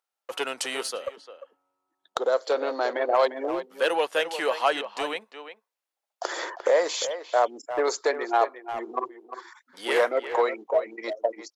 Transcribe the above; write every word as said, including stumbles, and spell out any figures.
Good afternoon to you, sir. Good afternoon, my man. How are you? Very well, thank you. How are you doing? Yes, I'm still standing up. You know, yes. We are not going going anytime